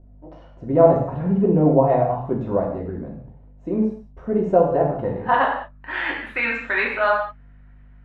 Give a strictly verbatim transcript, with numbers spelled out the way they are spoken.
To be honest, I don't even know why I offered to write the agreement. Seems pretty self-deprecating. Seems pretty self...